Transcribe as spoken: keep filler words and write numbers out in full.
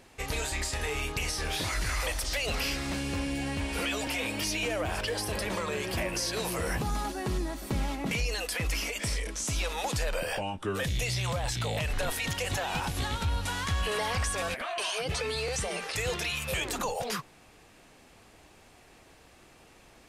Music City is er. Met Pink, Milking, Sierra, Justin Timberlake en Silver. eenentwintig hits die je moet hebben. Bonker. Met Dizzy Rascal en David Guetta. Maximum hit music. Deel drie nu te koop.